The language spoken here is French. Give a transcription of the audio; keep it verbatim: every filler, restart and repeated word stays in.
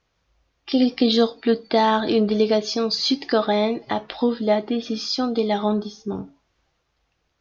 Quelques jours plus tard, une délégation sud-coréenne approuve la décision de l'arrondissement.